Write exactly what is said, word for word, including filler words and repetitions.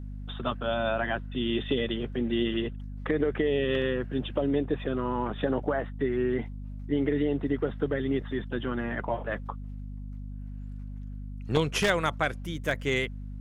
da ragazzi seri, quindi credo che principalmente siano, siano questi gli ingredienti di questo bel inizio di stagione. Ecco. Non c'è una partita che